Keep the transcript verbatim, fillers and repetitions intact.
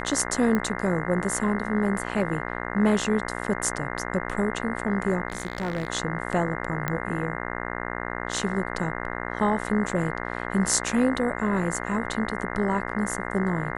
just turned to go when the sound of a man's heavy, measured footsteps approaching from the opposite direction fell upon her ear. She looked up, half in dread, and strained her eyes out into the blackness of the night